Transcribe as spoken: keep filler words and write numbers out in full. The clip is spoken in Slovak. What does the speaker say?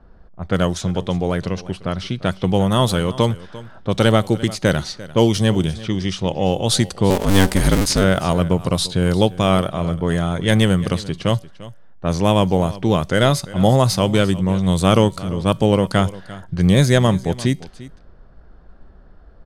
a teda už som potom bol aj trošku starší, tak to bolo naozaj o tom, to treba kúpiť teraz. To už nebude. Či už išlo o ositko, o nejaké hrnce, alebo proste lopár, alebo ja, ja neviem proste čo. Tá zľava bola tu a teraz a mohla sa objaviť možno za rok, za pol roka. Dnes ja mám pocit,